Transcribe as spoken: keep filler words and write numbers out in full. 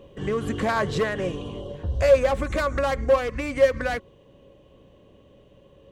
Musical Jenny. Hey, African black boy, D J Black.